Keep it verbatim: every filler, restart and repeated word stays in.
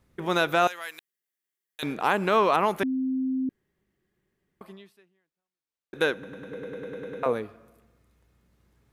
people in that valley right now, and I know, I don't think, how can you sit here and tell me that valley?